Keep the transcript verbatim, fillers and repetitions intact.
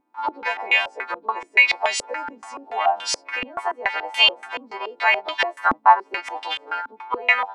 Cuidado da criança e do adolescente faz trinta e cinco anos. Crianças e adolescentes têm direito à educação para o seu desenvolvimento pleno,